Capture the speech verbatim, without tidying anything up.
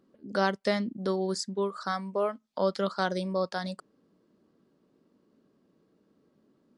Garten du Haussburg-Hamborn, otro jardín botánico.